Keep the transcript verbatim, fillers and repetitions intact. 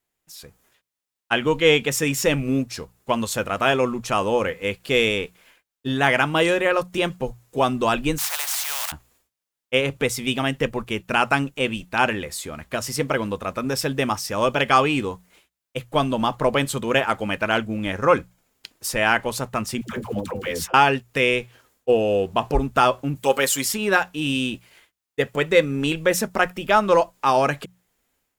Sí. Algo que, que se dice mucho cuando se trata de los luchadores es que la gran mayoría de los tiempos, cuando alguien se lesiona, es específicamente porque tratan de evitar lesiones. Casi siempre cuando tratan de ser demasiado precavidos, es cuando más propenso tú eres a cometer algún error. Sea cosas tan simples como tropezarte o vas por un, un tope suicida y después de mil veces practicándolo, ahora es que